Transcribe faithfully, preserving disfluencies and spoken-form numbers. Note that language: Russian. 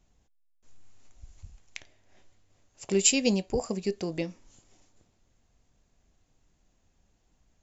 включи винни пуха в ютубе